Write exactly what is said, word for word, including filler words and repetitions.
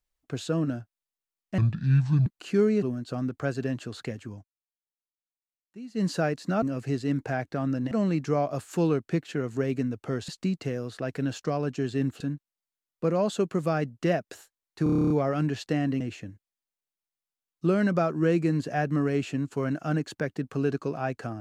persona, and, and even curious influence on the presidential schedule. These insights not of his impact on the not only draw a fuller picture of Reagan the person, details like an astrologer's influence, but also provide depth to our understanding. Learn about Reagan's admiration for an unexpected political icon.